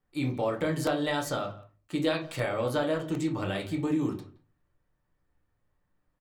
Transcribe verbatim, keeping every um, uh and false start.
Important जाल्लें आसा कित्याक खेळ्ळो जाल्यार तुजी भलायकी बरी उरता.